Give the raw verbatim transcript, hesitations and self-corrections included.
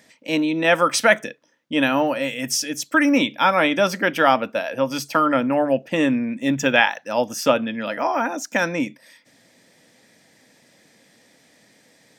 and you never expect it. You know, it's it's pretty neat. I don't know. He does a good job at that. He'll just turn a normal pin into that all of a sudden, and you're like, oh, that's kind of neat.